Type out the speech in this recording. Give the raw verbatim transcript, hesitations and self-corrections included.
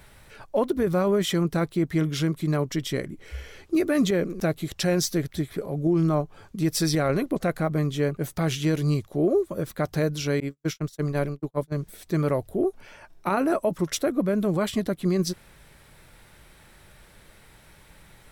Odbywały się takie pielgrzymki nauczycieli. Nie będzie takich częstych, tych ogólnodiecezjalnych, bo taka będzie w październiku w katedrze i w Wyższym Seminarium Duchownym w tym roku, ale oprócz tego będą właśnie takie między